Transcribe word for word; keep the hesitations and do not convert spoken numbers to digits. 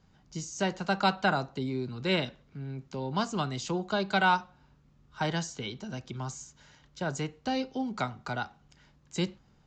実際戦ったらっていうので、うんと、まずはね、紹介から入らせていただきます。じゃあ、絶対音感から。絶